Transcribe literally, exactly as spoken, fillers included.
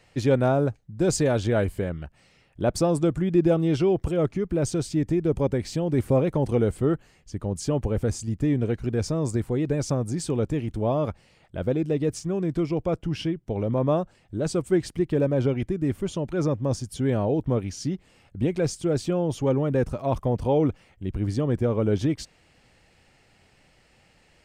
régionale de C H G A F M. L'absence de pluie des derniers jours préoccupe la Société de protection des forêts contre le feu. Ces conditions pourraient faciliter une recrudescence des foyers d'incendie sur le territoire. La vallée de la Gatineau n'est toujours pas touchée pour le moment. La Sopfeu explique que la majorité des feux sont présentement situés en Haute-Mauricie. Bien que la situation soit loin d'être hors contrôle, les prévisions météorologiques